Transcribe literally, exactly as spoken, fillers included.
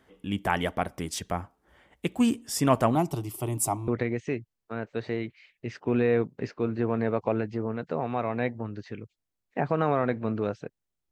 l'Italia partecipa. E qui si nota un'altra differenza. উঠে গেছি মানে তো সেই স্কুলে স্কুল জীবনে বা কলেজ জীবনে তো আমার অনেক বন্ধু ছিল, এখন আমার অনেক বন্ধু আছে।